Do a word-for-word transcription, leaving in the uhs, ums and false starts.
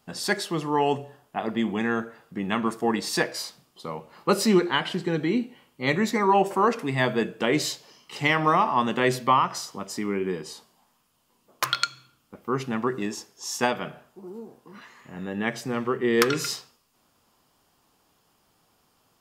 a six was rolled, that would be winner, would be number forty-six. So let's see what actually is going to be. Andrew's going to roll first. We have the dice camera on the dice box. Let's see what it is. The first number is seven. Ooh. And the next number is